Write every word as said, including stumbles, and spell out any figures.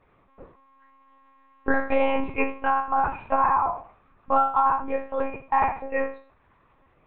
Revenge is not my style, but I'm usually active.